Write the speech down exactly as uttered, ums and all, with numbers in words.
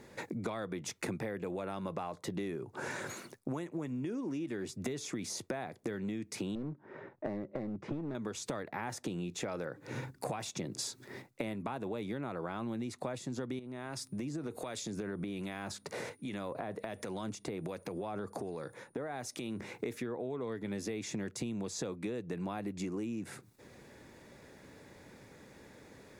garbage compared to what I'm about to do. When when new leaders disrespect their new team and, and team members start asking each other questions, and by the way, you're not around when these questions are being asked. These are the questions that are being asked, you know, at, at the lunch table, at the water cooler. They're asking, if your old organization or team was so good, then why did you leave?